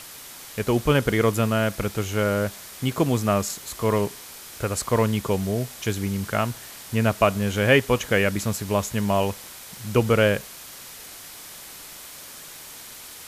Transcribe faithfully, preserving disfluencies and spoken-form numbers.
Je to úplne prirodzené, pretože nikomu z nás skoro, teda skoro nikomu, čes výnimkám, nenapadne, že hej, počkaj, ja by som si vlastne mal dobre